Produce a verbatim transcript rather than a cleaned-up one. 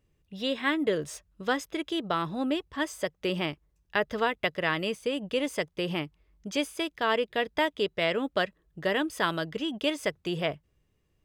ये हैंडल्स वस्त्र की बाहों में फंस सकते हैं अथवा टकराने से गिर सकते हैं, जिससे कार्यकर्ता के पैरों पर गरम सामग्री गिर सकती है।